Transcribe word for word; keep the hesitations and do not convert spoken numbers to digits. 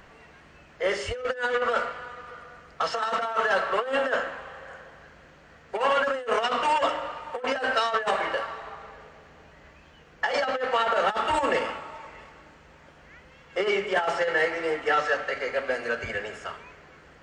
ඒ සියලු දෙනාම අසාධාරණයක් නොවන කොහොමද මේ රතුව පොඩියක් ආවේ අපිට? ඇයි අපේ පාට රතුනේ? ඒ ඉතිහාසය නැගිනේ ඉතිහාසයත් එක්ක එක බැඳලා තියෙන නිසා.